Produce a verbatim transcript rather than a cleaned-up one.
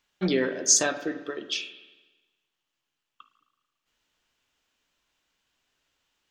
year at Stamford Bridge.